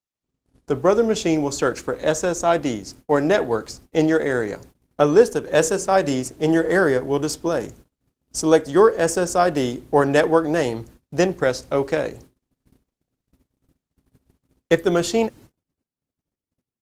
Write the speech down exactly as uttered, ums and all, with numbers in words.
The Brother machine will search for S S I Ds or networks in your area. A list of S S I Ds in your area will display. Select your S S I D or network name, then press OK. If the machine